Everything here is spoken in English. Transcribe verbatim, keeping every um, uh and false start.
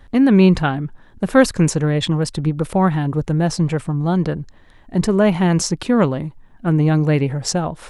In the meantime, the first consideration was to be beforehand with the messenger from London, and to lay hands securely on the young lady herself.